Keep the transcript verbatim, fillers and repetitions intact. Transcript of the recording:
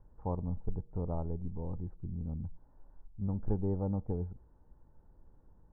performance elettorale di Boris, quindi non, non credevano che avesse